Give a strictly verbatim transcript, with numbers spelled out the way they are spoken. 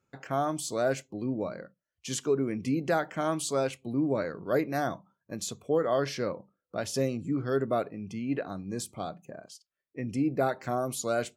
com slash Blue Wire. Just go to Indeed.com slash Blue Wire right now and support our show by saying you heard about Indeed on this podcast. Indeed.com slash